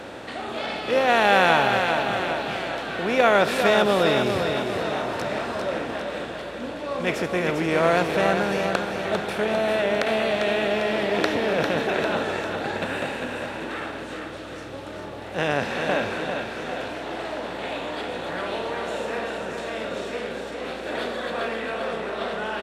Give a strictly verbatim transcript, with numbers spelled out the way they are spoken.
Yeah. We are a family. Makes me think that we are a family of prayer.